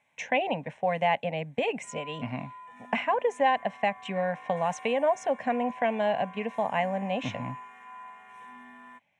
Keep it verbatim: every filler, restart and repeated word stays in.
training before that in a big city. Mm-hmm. How does that affect your philosophy, and also coming from a, a beautiful island nation? Mm-hmm.